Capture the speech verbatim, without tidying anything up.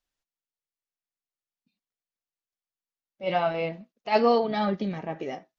Pero a ver, te hago una última rápida.